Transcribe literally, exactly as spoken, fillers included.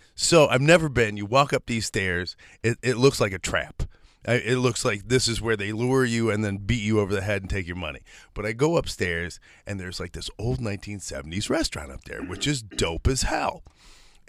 So I've never been. You walk up these stairs. It, it looks like a trap. It looks like this is where they lure you and then beat you over the head and take your money. But I go upstairs, and there's like this old nineteen seventies restaurant up there, which is dope as hell.